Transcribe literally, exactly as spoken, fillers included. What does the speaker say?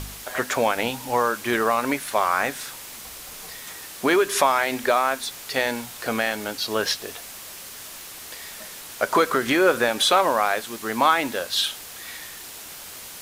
chapter twenty or Deuteronomy five, we would find God's Ten Commandments listed. A quick review of them summarized would remind us